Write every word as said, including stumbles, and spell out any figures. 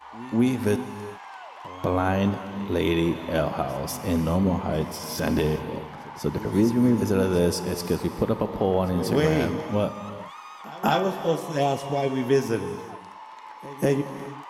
We've a blind lady ale house in Normal Heights, San Diego. So the reason we visited this is because we put up a poll on Instagram. Wait. What? I was supposed to ask why we visited. And